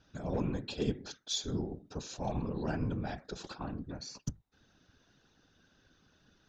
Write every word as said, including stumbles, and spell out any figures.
own a cape to perform a random act of kindness.